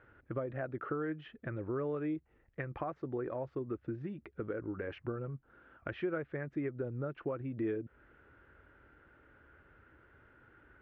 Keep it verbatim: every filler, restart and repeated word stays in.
if I'd had the courage and the virility and possibly also the physique of Edward Ashburnham, I should, I fancy, have done much what he did.